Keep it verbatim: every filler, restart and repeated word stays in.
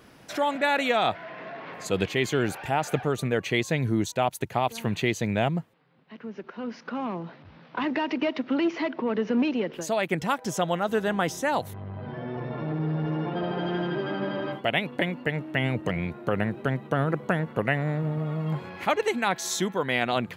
Strong daddy-ya! So the chasers pass the person they're chasing, who stops the cops from chasing them. That was a close call. I've got to get to police headquarters immediately. So I can talk to someone other than myself. How did they knock Superman unconscious?